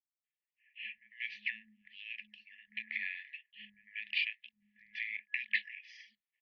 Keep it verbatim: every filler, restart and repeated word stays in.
Mister Bloodplum again mentioned the actress.